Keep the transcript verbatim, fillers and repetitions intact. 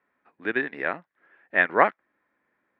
Lavinia, and Rock